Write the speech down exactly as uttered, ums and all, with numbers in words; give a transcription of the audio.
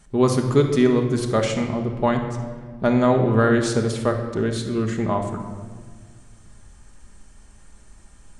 There was a good deal of discussion on the point, and no very satisfactory solution offered.